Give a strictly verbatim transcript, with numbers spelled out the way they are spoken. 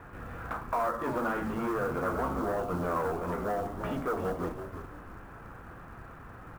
are, is an idea that I want you all to know, and it won't, Pico won't make